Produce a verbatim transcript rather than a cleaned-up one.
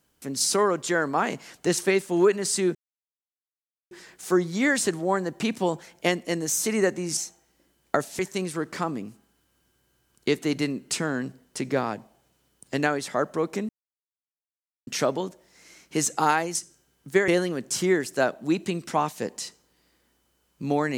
and sorrow, Jeremiah, this faithful witness who for years had warned the people and, and the city that these are things were coming if they didn't turn to God. And now he's heartbroken, troubled, his eyes very failing with tears, that weeping prophet mourning.